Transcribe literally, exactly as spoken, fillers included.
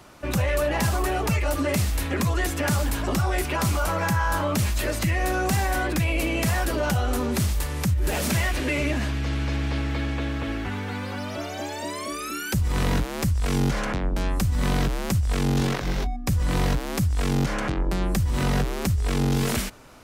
Play whenever we'll wake up late and rule this town. I'll always come around. Just you and me and the love that's meant to be.